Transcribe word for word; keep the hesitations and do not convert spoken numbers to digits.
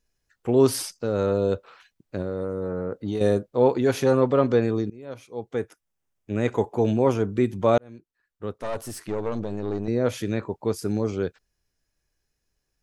plus uh, uh, je o, još jedan obrambeni linijaš, opet neko ko može biti barem rotacijski obrambeni linijaš i neko ko se može